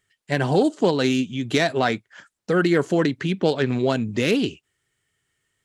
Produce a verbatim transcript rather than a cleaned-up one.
And hopefully you get like thirty or forty people in one day.